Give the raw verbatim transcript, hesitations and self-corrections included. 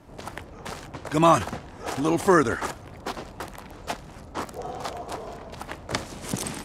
Come on, a little further.